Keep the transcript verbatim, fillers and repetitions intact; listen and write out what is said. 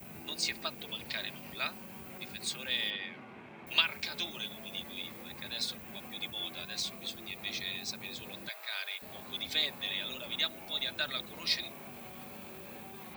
non si è fatto mancare nulla, difensore marcatore come dico io, perché adesso non va più di moda, adesso bisogna invece sapere solo attaccare, poco difendere, allora vediamo un po' di andarlo a conoscere